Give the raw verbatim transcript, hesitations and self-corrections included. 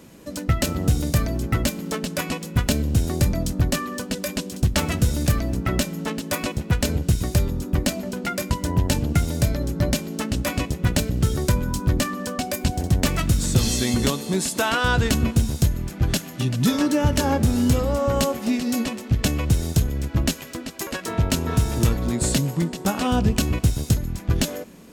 Something got me started. You knew that I would love you. Luckily soon we parted.